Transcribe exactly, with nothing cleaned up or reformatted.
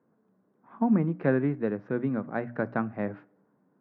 how many calories does a serving of Ice Kachang have